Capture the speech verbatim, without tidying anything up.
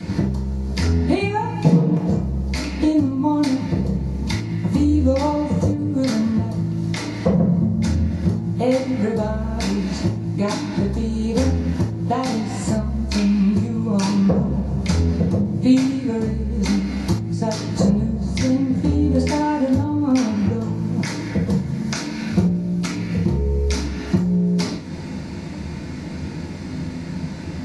Everybody's got the fever, that is something you all know. Fever isn't such a new thing, fever started long ago.